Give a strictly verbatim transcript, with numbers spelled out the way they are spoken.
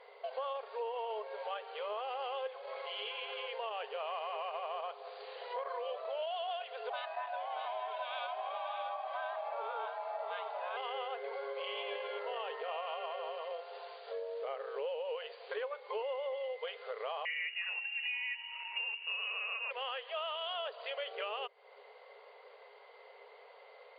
ворот моя любимая, рукой взмахнула, моя любимая, второй стрелковый край, моя семья.